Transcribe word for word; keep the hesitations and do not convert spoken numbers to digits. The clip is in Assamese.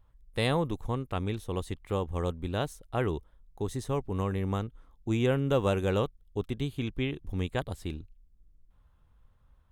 তেওঁ দুখন তামিল চলচ্চিত্ৰ ভৰত বিলাস আৰু কোশিশৰ পুনৰনিৰ্মাণ উয়ৰ্ণধাবাৰ্গালত অতিথি শিল্পীৰ ভূমিকাত আছিল।